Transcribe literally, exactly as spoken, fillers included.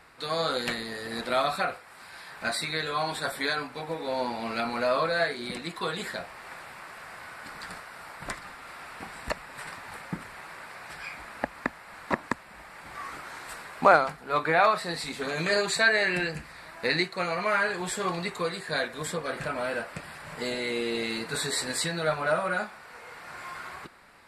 De, de trabajar, así que lo vamos a afilar un poco con la moladora y el disco de lija. Bueno, lo que hago es sencillo, en vez de usar el, el disco normal, uso un disco de lija, el que uso para lijar madera. Eh, entonces enciendo la moladora.